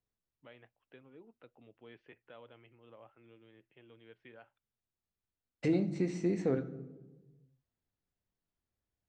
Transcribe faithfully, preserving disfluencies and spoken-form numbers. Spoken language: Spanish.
vainas que a usted no le gusta, como puede ser estar ahora mismo trabajando en la uni- en la universidad. Sí, sí, sí, sobre...